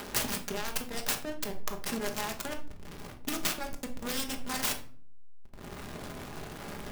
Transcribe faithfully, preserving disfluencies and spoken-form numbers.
the architecture, the computer hacker, looks like the brain has